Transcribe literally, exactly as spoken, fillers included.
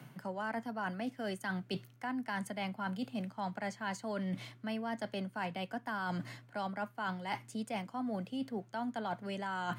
เขาว่ารัฐบาลไม่เคยสั่งปิดกั้นการแสดงความคิดเห็นของประชาชนไม่ว่าจะเป็นฝ่ายใดก็ตามพร้อมรับฟังและชี้แจงข้อมูลที่ถูกต้องตลอดเวลา